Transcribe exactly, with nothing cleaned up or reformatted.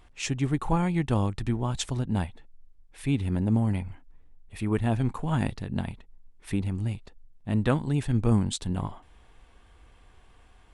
Should you require your dog to be watchful at night, feed him in the morning. If you would have him quiet at night, feed him late, and don't leave him bones to gnaw.